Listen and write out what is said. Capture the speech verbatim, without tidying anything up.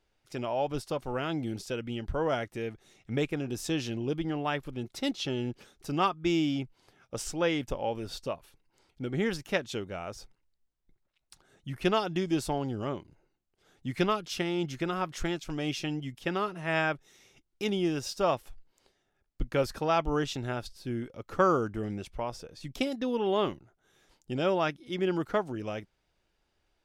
and all this stuff around you instead of being proactive and making a decision, living your life with intention to not be a slave to all this stuff. You know, but here's the catch, though, guys. You cannot do this on your own. You cannot change. You cannot have transformation. You cannot have any of this stuff because collaboration has to occur during this process. You can't do it alone. You know, like even in recovery, like